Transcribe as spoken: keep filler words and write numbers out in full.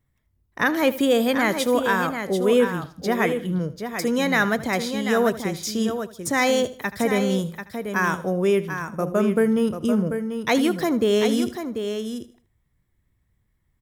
An haifi Iheanacho a Owerri, Jihar Imo. Tun yana matashi ya wakilci Taye Academy a Owerri, babban birnin Imo. Ayyukan da ya yi